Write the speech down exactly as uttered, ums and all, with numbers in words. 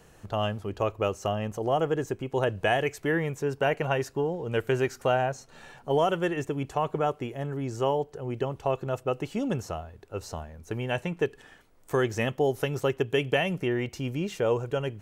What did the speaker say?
Sometimes we talk about science, a lot of it is that people had bad experiences back in high school in their physics class. A lot of it is that we talk about the end result and we don't talk enough about the human side of science. I mean, I think that, for example, things like the Big Bang Theory T V show have done a